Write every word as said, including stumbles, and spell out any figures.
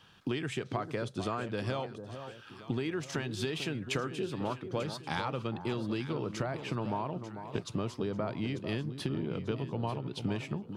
Leadership podcast designed to help leaders transition churches and marketplace out of an illegal attractional model that's mostly about you into a biblical model that's missional.